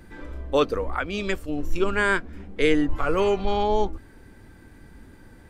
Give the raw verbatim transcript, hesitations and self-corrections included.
Otro, a mí me funciona el palomo